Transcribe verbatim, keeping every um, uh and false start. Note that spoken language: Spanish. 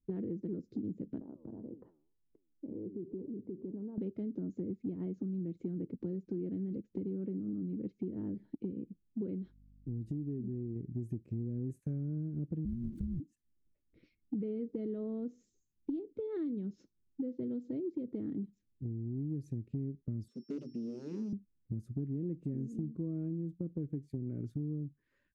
hablar desde los quince para, para becas. Eh, si, tie- si tiene una beca, entonces ya es una inversión de que puede estudiar en el exterior en una universidad eh, buena. Oye, ¿y de, de- desde qué edad está aprendiendo inglés? Desde los siete años, desde los seis, siete años. Uy, o sea que va súper bien, va súper bien, le quedan Sí. cinco años para perfeccionar su,